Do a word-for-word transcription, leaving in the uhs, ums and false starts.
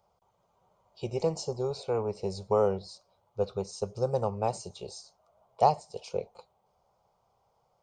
He didn't seduce her with his words, but with subliminal messages. That's the trick.